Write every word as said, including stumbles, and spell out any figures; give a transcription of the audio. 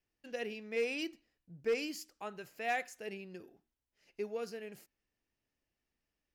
that he made based on the facts that he knew. It was an inf-